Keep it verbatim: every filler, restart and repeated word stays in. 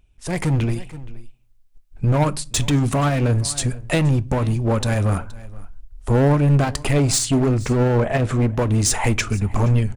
Secondly, not to do violence to anybody whatever, for in that case you will draw everybody's hatred upon you.